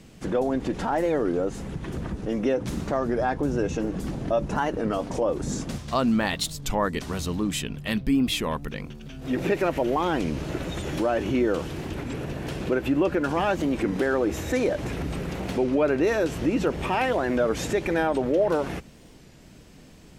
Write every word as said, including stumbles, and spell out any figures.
To go into tight areas and get target acquisition up tight and up close. Unmatched target resolution and beam sharpening. You're picking up a line right here, but if you look in the horizon, you can barely see it. But what it is, these are piling that are sticking out of the water.